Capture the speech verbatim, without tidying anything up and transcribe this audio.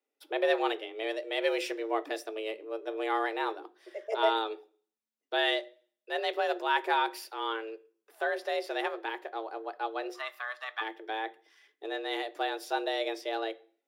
Maybe they won a game. Maybe they, maybe we should be more pissed than we than we are right now, though. Um, but then they play the Blackhawks on Thursday, so they have a back to, a, a Wednesday, Thursday back to back, and then they play on Sunday against the L A